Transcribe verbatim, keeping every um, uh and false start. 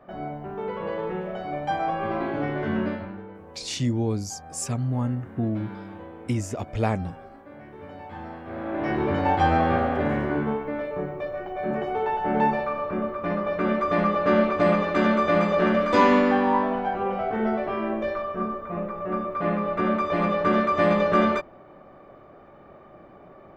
She was someone who is a planner.